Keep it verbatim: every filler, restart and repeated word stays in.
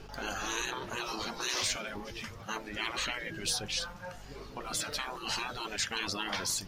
مهمون شده بودیم، همدیگر رو خیلی دوست داشتیم. خلاصه تا آخر دانشگاه از نم رسیدیم.